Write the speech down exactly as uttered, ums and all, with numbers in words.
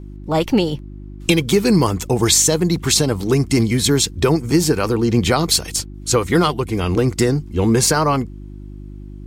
like me. In a given month, over seventy percent of LinkedIn users don't visit other leading job sites. So if you're not looking on LinkedIn, you'll miss out on